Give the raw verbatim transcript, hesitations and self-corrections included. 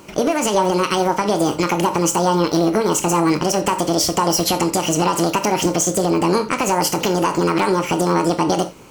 И было заявлено о его победе, но когда по настоянию Ильи, сказал он, результаты пересчитали с учетом тех избирателей, которых не посетили на дому, оказалось, что кандидат не набрал необходимого для победы